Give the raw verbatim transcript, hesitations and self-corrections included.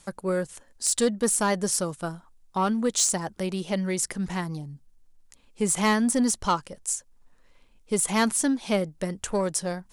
Warkworth stood beside the sofa on which sat Lady Henry's companion, his hands in his pockets, his handsome head bent towards her,